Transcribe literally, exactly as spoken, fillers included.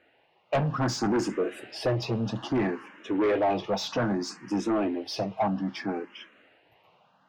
Empress Elizabeth sent him to Kiev to realise Rastrelli's design of Saint Andrew Church.